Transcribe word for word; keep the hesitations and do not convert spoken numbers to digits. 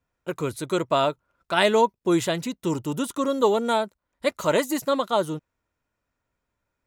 खर्च करपाक कांय लोक पयशांची तरतूदच करून दवरनात हें खरेंच दिसना म्हाका आजून.